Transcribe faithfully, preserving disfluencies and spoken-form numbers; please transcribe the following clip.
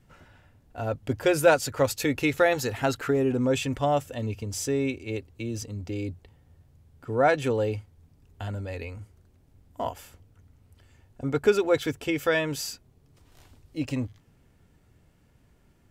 Uh, because that's across two keyframes, it has created a motion path, and you can see it is indeed gradually animating off. And because it works with keyframes, you can